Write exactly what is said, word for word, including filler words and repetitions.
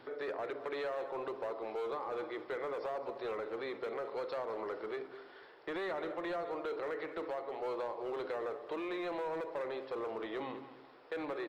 அடிப்படையாக கொண்டு பார்க்கும்போது அதுக்கு இப்ப என்ன தசாபுத்தி நடக்குது, இப்ப என்ன கோச்சாரம் நடக்குது, இதை அடிப்படையாக கொண்டு கணக்கிட்டு பார்க்கும்போதுதான் உங்களுக்கான துல்லியமான பலனை சொல்ல முடியும் என்பதை